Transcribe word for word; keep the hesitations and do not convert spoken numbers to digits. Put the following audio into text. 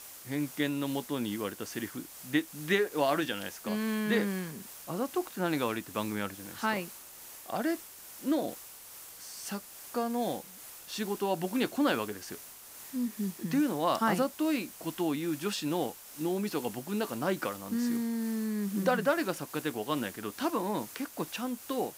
偏見のもとに言われたセリフ で, ではあるじゃないですか。であざとくて何が悪いって番組あるじゃないですか、はい、あれの作家の仕事は僕には来ないわけですよっていうのは、はい、あざといことを言う女子の脳みそが僕の中ないからなんですよ。誰, 誰が作家やってるか分かんないけど多分結構ちゃんと